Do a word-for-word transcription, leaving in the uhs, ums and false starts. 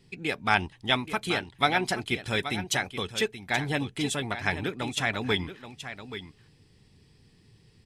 địa bàn nhằm phát hiện và ngăn chặn kịp thời tình trạng tổ chức cá nhân kinh doanh mặt hàng nước đóng chai đóng bình.